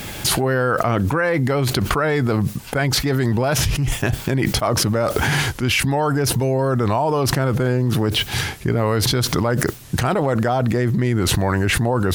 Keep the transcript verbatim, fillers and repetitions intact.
It's where uh, Greg goes to pray the Thanksgiving blessing, and he talks about the smorgasbord and all those kind of things, which, you know, is just like kind of what God gave me this morning, a smorgasbord.